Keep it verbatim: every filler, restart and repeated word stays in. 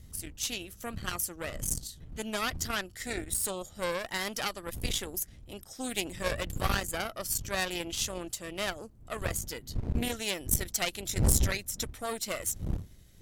Suu Kyi from house arrest. The nighttime coup saw her and other officials, including her advisor, Australian Sean Turnell, arrested. Millions have taken to the streets to protest.